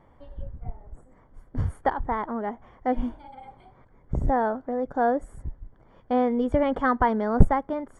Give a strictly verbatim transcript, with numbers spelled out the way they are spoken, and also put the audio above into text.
Stop that. Oh my god. Okay. So, really close. And these are going to count by milliseconds.